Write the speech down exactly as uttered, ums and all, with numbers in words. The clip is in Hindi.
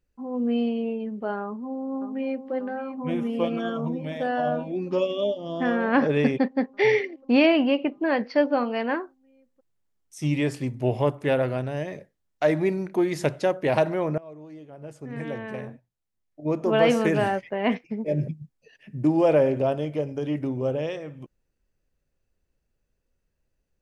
बाहों में बाहों में पनाहों मैं में पनाहों में आऊंगा। आऊंगा। हाँ। अरे ये ये कितना अच्छा सॉन्ग है ना। सीरियसली बहुत प्यारा गाना है। आई I मीन mean, कोई सच्चा प्यार में होना और वो ये गाना सुनने लग जाए, हाँ, वो तो बड़ा ही बस फिर मजा आता है। डूबा रहे, गाने के अंदर ही डूबा रहे।